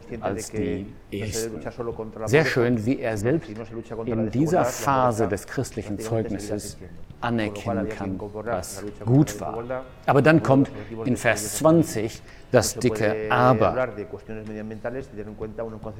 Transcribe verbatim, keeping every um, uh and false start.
als die Esten. Sehr schön, wie er selbst in dieser Phase des christlichen Zeugnisses anerkennen kann, was gut war. Aber dann kommt in Vers zwanzig das dicke Aber.